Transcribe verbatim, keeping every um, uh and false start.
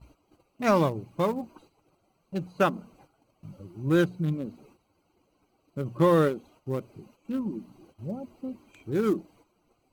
Hello, folks. It's summer. Listening is, of course, what to choose. What to choose.